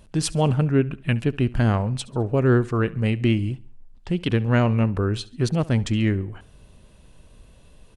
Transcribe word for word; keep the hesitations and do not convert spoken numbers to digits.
This one hundred fifty pounds, or whatever it may be, take it in round numbers, is nothing to you.